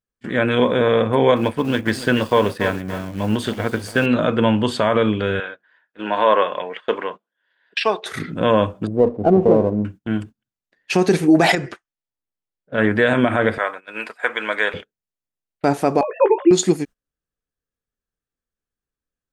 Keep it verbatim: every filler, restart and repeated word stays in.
يعني آه، هو المفروض مش بالسن خالص يعني ما ما نبصش لحتة السن قد ما نبص على ال- المهارة أو الخبرة. شاطر. اه بالظبط أنا الشطارة. مم. مم. شاطر في وبحبه، أيوة دي أهم حاجة فعلا إن أنت تحب المجال. ف- فبخلص له في